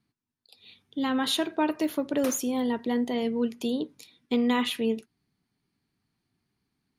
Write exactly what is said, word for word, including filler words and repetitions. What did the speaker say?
La mayor parte fue producida en la planta de Vultee en Nashville.